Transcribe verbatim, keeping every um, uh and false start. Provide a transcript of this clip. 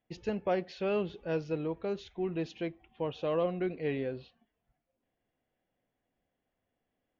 Eastern Pike serves as the local school district for surrounding areas.